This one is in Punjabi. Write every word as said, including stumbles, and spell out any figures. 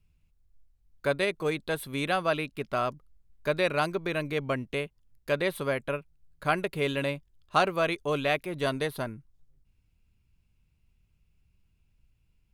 ਕਦੇ ਕੋਈ ਤਸਵੀਰਾਂ ਵਾਲੀ ਕਿਤਾਬ, ਕਦੇ ਰੰਗ-ਬਿਰੰਗੇ ਬੰਟੇ, ਕਦੇ ਸਵੈਟਰ, ਖੰਡ-ਖੇਲਣੇ, ਹਰ ਵਾਰੀ ਉਹ ਲੈ ਕੇ ਜਾਂਦੇ ਸਨ.